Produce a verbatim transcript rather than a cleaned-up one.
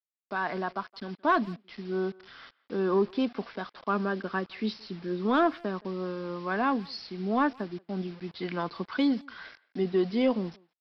pas, elle appartient pas, donc tu veux, euh, ok, pour faire trois mois gratuits si besoin, faire, euh, voilà, ou six mois, ça dépend du budget de l'entreprise, mais de dire, on